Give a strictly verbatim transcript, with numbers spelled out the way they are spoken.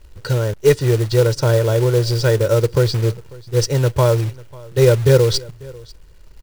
if you're the jealous type. Like, what does it say? The other person that, that's in the poly, they are better.